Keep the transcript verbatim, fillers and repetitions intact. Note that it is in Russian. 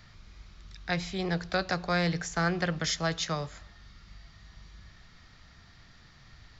афина кто такой александр башлачев